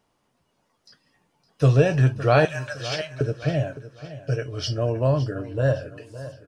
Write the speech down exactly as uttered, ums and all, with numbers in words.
The lead had dried into the shape of the pen, but it was no longer lead.